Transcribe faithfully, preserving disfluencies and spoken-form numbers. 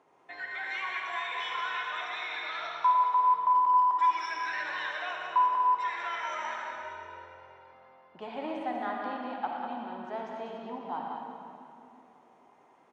गहरे सन्नाटे ने अपने मंजर से यूं पाला।